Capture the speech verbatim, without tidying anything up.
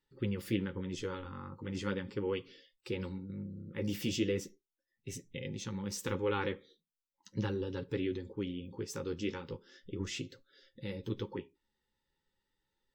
quindi un film, come diceva, come dicevate anche voi, che non, è difficile es, es, eh, diciamo estrapolare dal, dal periodo in cui, in cui è stato girato e uscito. È tutto qui.